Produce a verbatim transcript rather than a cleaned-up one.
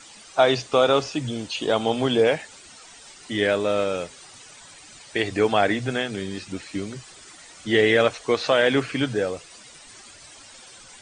A história é o seguinte, é uma mulher que ela perdeu o marido, né, no início do filme, e aí ela ficou só ela e o filho dela.